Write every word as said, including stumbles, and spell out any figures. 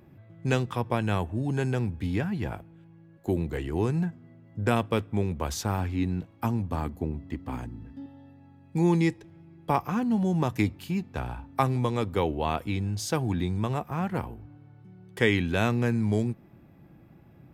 ng kapanahunan ng biyaya. Kung gayon, dapat mong basahin ang Bagong Tipan. Ngunit, paano mo makikita ang mga gawain sa huling mga araw? Kailangan mong